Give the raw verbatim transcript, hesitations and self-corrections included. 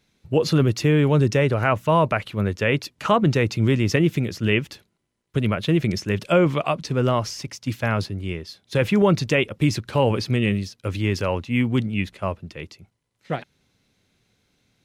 what sort of material you want to date or how far back you want to date. Carbon dating really is anything that's lived, pretty much anything that's lived, over up to the last sixty thousand years. So if you want to date a piece of coal that's millions of years old, you wouldn't use carbon dating. Right.